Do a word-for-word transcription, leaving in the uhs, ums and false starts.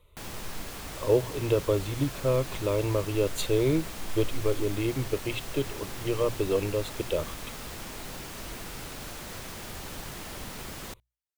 Auch in der Basilika Klein Mariazell wird über ihr Leben berichtet und ihrer besonders gedacht.